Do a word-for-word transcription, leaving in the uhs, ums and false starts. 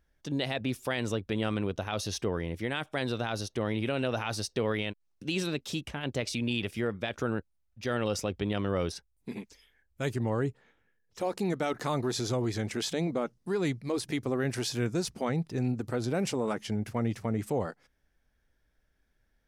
to have, be friends like Binyamin with the house historian. If you're not friends with the house historian, if you don't know the house historian, these are the key contexts you need if you're a veteran journalist like Binyamin Rose. Thank you, Maury. Talking about Congress is always interesting, but really most people are interested at this point in the presidential election in twenty twenty-four.